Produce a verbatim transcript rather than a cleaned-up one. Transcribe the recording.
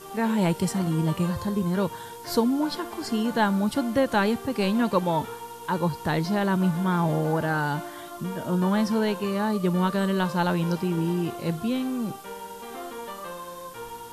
y hay que salir, hay que gastar dinero. Son muchas cositas, muchos detalles pequeños como acostarse a la misma hora. No, no eso de que ay, yo me voy a quedar en la sala viendo T V. Es bien...